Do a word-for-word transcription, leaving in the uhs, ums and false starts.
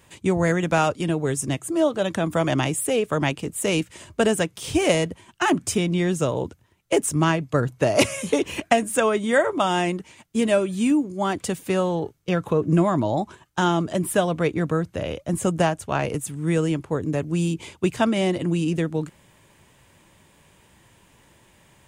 You're worried about, you know, where's the next meal going to come from? Am I safe? Are my kids safe? But as a kid, I'm ten years old. It's my birthday. And so in your mind, you know, you want to feel, air quote, normal um, and celebrate your birthday. And so that's why it's really important that we we come in and we either will